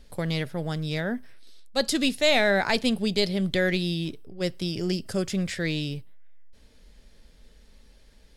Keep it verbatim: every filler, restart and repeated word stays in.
coordinator for one year. But to be fair, I think we did him dirty with the elite coaching tree